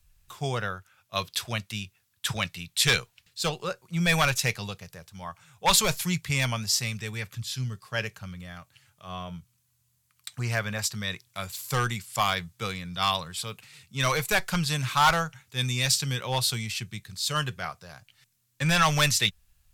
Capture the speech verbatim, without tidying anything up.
quarter of twenty twenty-two. So you may want to take a look at that tomorrow. Also at three p.m. on the same day, we have consumer credit coming out. Um, we have an estimate of thirty-five billion dollars. So, you know, if that comes in hotter than the estimate, also you should be concerned about that. And then on Wednesday,